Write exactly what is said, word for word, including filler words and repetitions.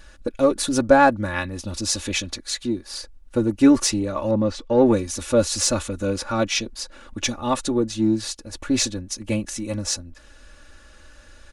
That Oates was a bad man is not a sufficient excuse, for the guilty are almost always the first to suffer those hardships which are afterwards used as precedents against the innocent.